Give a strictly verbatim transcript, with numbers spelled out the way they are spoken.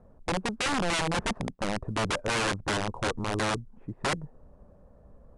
"It is a very magnificent thing to be the Earl of Dorincourt, my lord," she said.